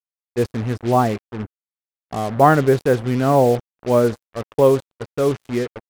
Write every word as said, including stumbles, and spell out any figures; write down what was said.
this in his life. And uh, Barnabas, as we know, was a close associate, a